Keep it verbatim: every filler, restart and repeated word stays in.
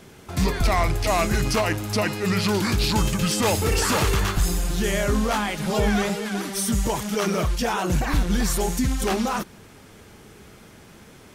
Local, cal et tight, tight et les jeux, jeux depuis ça, ça. Yeah right homie, supporte le local, les autres ils tournent à